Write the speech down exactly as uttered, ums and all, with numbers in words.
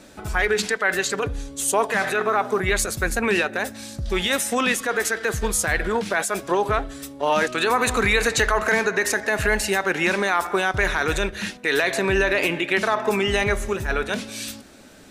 Five step adjustable shock absorber आपको rear suspension मिल जाता है। तो ये फुल इसका देख सकते हैं full side view passion pro का। और तो जब आप इसको रियर से चेकआउट करेंगे तो देख सकते हैं फ्रेंड्स यहाँ पे रियर में आपको यहाँ पे हैलोजन टेल लाइट से मिल जाएगा, इंडिकेटर आपको मिल जाएंगे फुल हैलोजन।